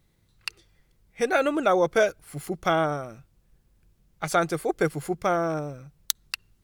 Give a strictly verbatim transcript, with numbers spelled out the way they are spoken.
Henanom na wɔpɛ fufu paa? Asantefo pɛ fufu paa.